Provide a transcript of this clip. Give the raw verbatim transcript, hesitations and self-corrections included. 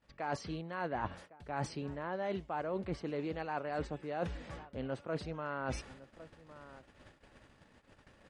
casi nada, casi nada el parón que se le viene a la Real Sociedad en los próximas